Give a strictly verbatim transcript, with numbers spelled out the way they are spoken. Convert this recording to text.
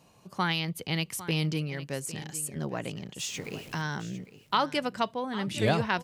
clients and expanding your business in the wedding industry. Um, I'll give a couple, and I'm sure yeah. you have